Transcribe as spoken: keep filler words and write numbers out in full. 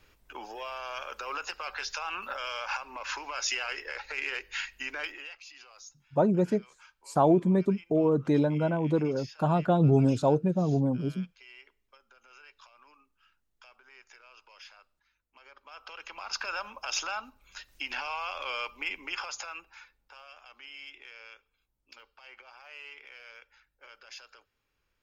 و دولت پاکستان هم مفهوم است ये एक चीज है भाई। वैसे साउथ में तुम तेलंगाना उधर कहाँ कहाँ घूमे, साउथ में कहाँ घूमे हो तुम? मगर बात और के मार्च कदम असलन इन्हा میخواستن تا امی پایگاه های دهشت